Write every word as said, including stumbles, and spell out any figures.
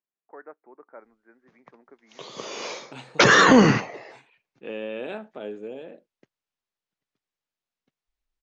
corda toda, cara, no duzentos e vinte, eu nunca vi isso. É, rapaz, é...